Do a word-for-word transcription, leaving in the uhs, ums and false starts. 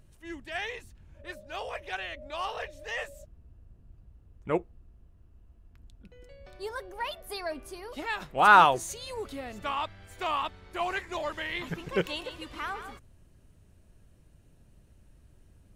few days? Is no one gonna acknowledge this? Nope. You look great, Zero Two. Yeah. Wow. It's good to see you again. Stop! Stop! Don't ignore me. I think I gained a few pounds.